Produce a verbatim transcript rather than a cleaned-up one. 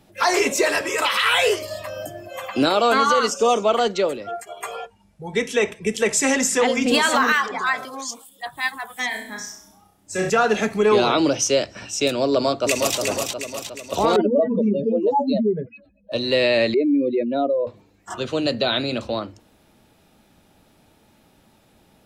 حيت يا نبيره حي. نارو آه. نزل سكور برا الجوله. وقلت لك قلت لك سهل تسويه. يلا عادي عادي غيرها بغيرها. سجاد الحكم الاول. يا عمرو حسين حسين والله ما قصر ما قصر ما قصر ما قصر. اخوان اليمي واليم نارو ضيفوا لنا الداعمين اخوان.